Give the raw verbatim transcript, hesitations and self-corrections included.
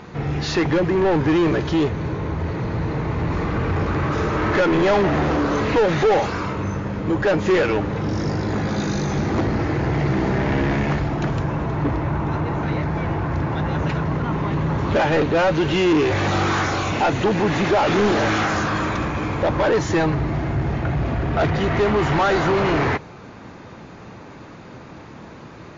Chegando em Londrina aqui, o caminhão tombou no canteiro. Carregado de adubo de galinha. Tá aparecendo. Aqui temos mais um